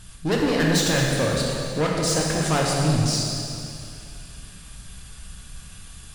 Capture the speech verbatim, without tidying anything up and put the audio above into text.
Let me understand first what the sacrifice means.